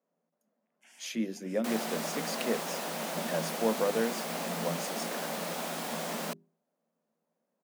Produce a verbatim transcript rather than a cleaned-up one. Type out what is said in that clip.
She is the youngest of six kids and has four brothers and one sister.